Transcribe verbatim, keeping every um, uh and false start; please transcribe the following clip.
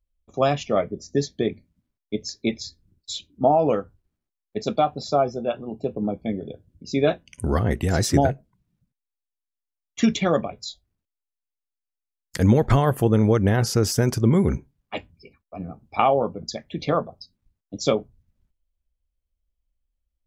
flash drive. It's this big. It's it's smaller. It's about the size of that little tip of my finger there. You see that? Right. Yeah, it's I see small. that. Two terabytes. And more powerful than what NASA sent to the moon. I, I don't know power, but it's got two terabytes. And so